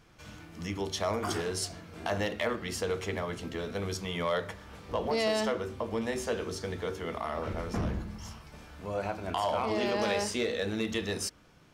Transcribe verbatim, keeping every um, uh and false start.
legal challenges, and then everybody said, okay, now we can do it. Then it was New York. But once yeah. I started with, when they said it was going to go through in Ireland, I was like, well, it happened in Scotland. I'll believe yeah. it when I see it. And then they did it in